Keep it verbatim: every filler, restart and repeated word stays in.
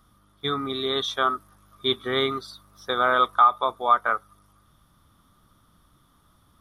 Humiliation, he drinks several cups of water.